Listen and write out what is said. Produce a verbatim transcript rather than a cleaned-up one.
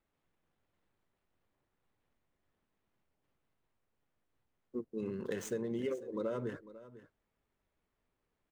Hmm, e senin iyi o zaman abi.